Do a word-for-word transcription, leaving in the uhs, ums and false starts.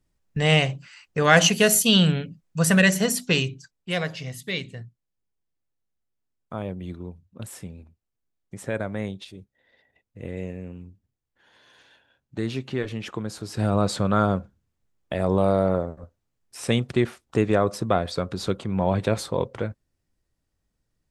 né? Eu acho que assim, você merece respeito. E ela te respeita? Ai, amigo, assim, sinceramente, é, desde que a gente começou a se relacionar, ela sempre teve altos e baixos. É uma pessoa que morde e assopra.